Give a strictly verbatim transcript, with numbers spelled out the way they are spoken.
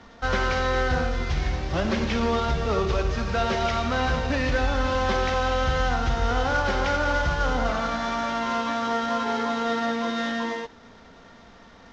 हंजुआ तो बचदा मैं फिरा